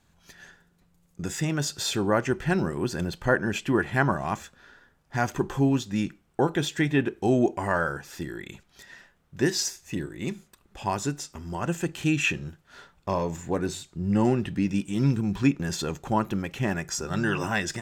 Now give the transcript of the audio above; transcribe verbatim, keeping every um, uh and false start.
The famous Sir Roger Penrose and his partner Stuart Hameroff have proposed the orchestrated O R theory. This theory posits a modification of what is known to be the incompleteness of quantum mechanics that underlies